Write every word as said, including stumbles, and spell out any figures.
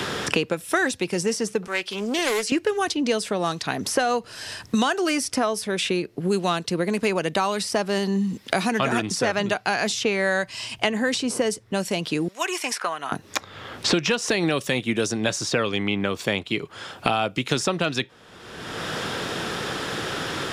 Okay, but first, because this is the breaking news, you've been watching deals for a long time. So Mondelez tells Hershey, we want to, we're going to pay, what, a dollar seven, a hundred seven a share. And Hershey says, no, thank you. What do you think's going on? So just saying no thank you doesn't necessarily mean no thank you, uh, because sometimes it